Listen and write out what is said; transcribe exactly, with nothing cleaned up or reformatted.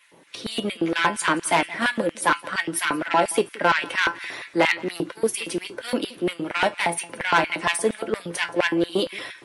ที่ หนึ่งล้านสามแสนห้าหมื่นสามพันสามร้อยสิบ รายค่ะและมีผู้เสียชีวิตเพิ่มอีกหนึ่งร้อยแปดสิบรายนะคะซึ่งลดลงจากวันนี้